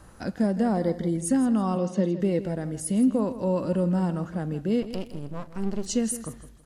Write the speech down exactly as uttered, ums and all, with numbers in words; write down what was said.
Cada reprisano allo Serie B para mi cinco o Romano Hramibé e Ivo Andricesco.